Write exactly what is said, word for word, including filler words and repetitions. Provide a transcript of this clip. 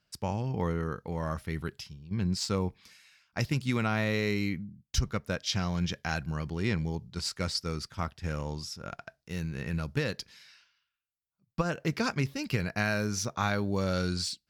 basketball or or our favorite team. And so I think you and I took up that challenge admirably, and we'll discuss those cocktails uh, in in a bit. But it got me thinking as I was